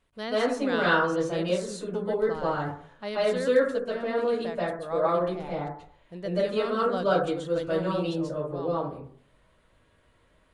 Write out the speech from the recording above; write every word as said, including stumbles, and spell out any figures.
Glancing round as I made a suitable reply, I observed that the family effects were already packed, and that the amount of luggage was by no means overwhelming.